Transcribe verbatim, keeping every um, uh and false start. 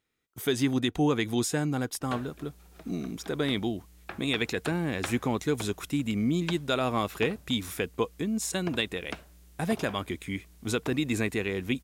Vous faisiez vos dépôts avec vos scènes dans la petite enveloppe, là. Hum, c'était bien beau. Mais avec le temps, à ce compte-là vous a coûté des milliers de dollars en frais, puis vous ne faites pas une scène d'intérêt. Avec la banque Q, vous obtenez des intérêts élevés